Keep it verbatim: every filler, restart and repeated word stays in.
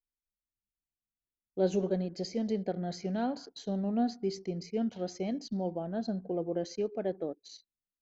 Les organitzacions internacionals són unes distincions recents molt bones en col·laboració per a tots.